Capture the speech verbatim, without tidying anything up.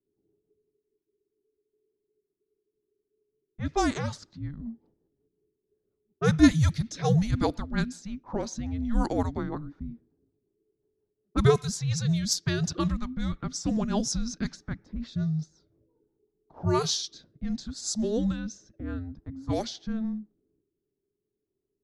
If I asked you, I bet you can tell me about the Red Sea crossing in your autobiography. About the season you spent under the boot of someone else's expectations, crushed into smallness and exhaustion.